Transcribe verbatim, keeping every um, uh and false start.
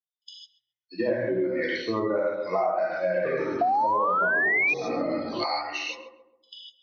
Egy erdőben ért földet, a lábát eltett, valahol a lábisban.